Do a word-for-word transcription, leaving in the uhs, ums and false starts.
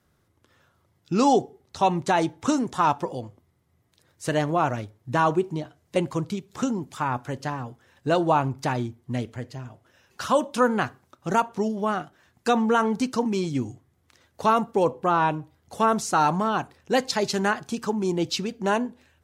ลูกทอมใจพึ่งพาพระองค์แสดงว่าอะไรดาวิดเนี่ยเป็นคนที่พึ่งพาพระเจ้าและวางใจในพระเจ้าเขาตระหนักรับรู้ว่ากำลังที่เขามีอยู่ความโปรดปรานความสามารถและชัยชนะที่เขามีในชีวิตนั้น